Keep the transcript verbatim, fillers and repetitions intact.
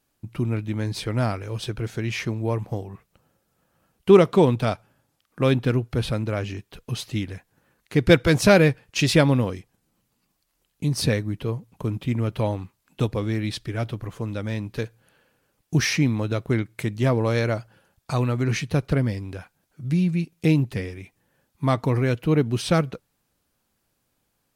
un tunnel dimensionale o, se preferisci, un wormhole. Tu racconta, lo interruppe Sandragit, ostile, che per pensare ci siamo noi. In seguito, continua Tom, dopo aver ispirato profondamente, uscimmo da quel che diavolo era a una velocità tremenda, vivi e interi, ma col reattore Bussard